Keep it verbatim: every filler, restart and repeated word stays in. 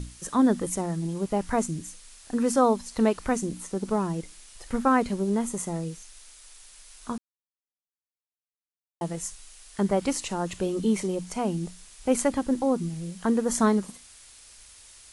honoured the ceremony with their presence, and resolved to make presents to the bride, to provide her with necessaries. After service, and their discharge being easily obtained, they set up an ordinary under the sign of the